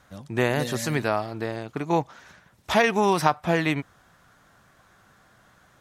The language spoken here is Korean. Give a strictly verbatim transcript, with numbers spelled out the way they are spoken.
네, 네, 좋습니다. 네. 그리고 팔구사팔 님